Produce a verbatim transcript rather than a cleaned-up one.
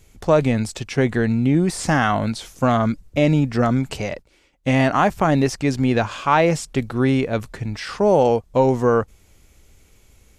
plugins to trigger new sounds from any drum kit. And I find this gives me the highest degree of control over